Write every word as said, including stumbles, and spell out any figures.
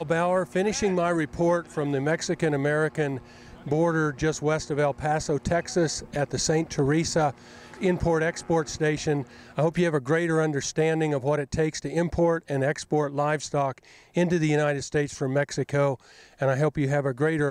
Bauer, finishing my report from the Mexican-American border just west of El Paso, Texas, at the Saint Teresa Import-Export Station. I hope you have a greater understanding of what it takes to import and export livestock into the United States from Mexico, and I hope you have a greater